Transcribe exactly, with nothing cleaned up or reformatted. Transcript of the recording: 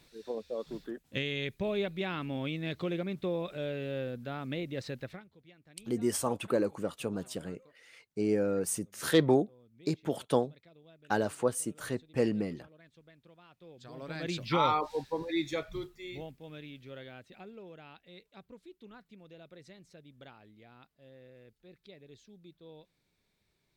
Ciao a tutti. Et poi abbiamo in collegamento euh, da Mediaset Franco Piantanina. Les dessins, en tout cas la couverture m'a tiré. Et euh, c'est très beau et pourtant à la fois c'est très pêle-mêle. Ciao buon pomeriggio. Ciao, buon pomeriggio a tutti. Buon pomeriggio ragazzi. Allora, eh, approfitto un attimo della presenza di Braglia eh, per chiedere subito